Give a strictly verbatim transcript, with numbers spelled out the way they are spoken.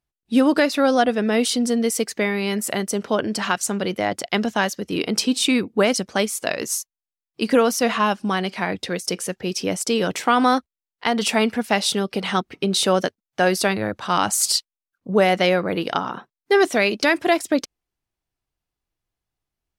You will go through a lot of emotions in this experience, and it's important to have somebody there to empathize with you and teach you where to place those. You could also have minor characteristics of P T S D or trauma, and a trained professional can help ensure that those don't go past where they already are. Number three, don't put expectations.